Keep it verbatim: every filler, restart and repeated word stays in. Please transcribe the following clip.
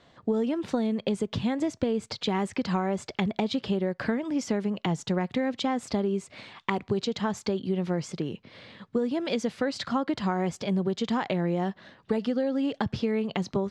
William Flynn is a Kansas-based jazz guitarist and educator currently serving as Director of Jazz Studies at Wichita State University. William is a first-call guitarist in the Wichita area, regularly appearing as both